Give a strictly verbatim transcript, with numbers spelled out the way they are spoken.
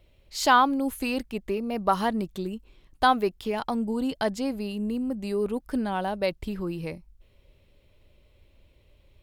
ਸ਼ਾਮ ਨੂੰ ਫੇਰ ਕੀਤੇ ਮੈਂ ਬਾਹਰ ਨਿਕਲੀ ਤਾਂ ਵੇਖਿਆ ਅੰਗੂਰੀ ਅਜੇ ਵੀ ਨਿੰਮ ਦਿਓ ਰੁੱਖ ਨਾਲਾਂ ਬੈਠੀ ਹੋਈ ਹੈ.